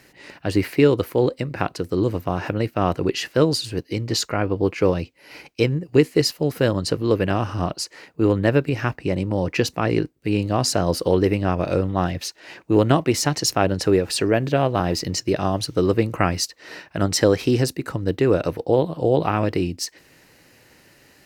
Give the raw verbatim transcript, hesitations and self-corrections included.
as we feel the full impact of the love of our Heavenly Father, which fills us with indescribable joy. In with this fulfillment of love in our hearts, we will never be happy anymore just by being ourselves or living our own lives. We will not be satisfied until we have surrendered our lives into the arms of the loving Christ, and until he has become the doer of all, all our deeds.